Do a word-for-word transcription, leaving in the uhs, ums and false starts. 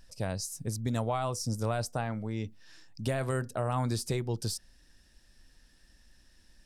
It's been a while since the last time we gathered around this table to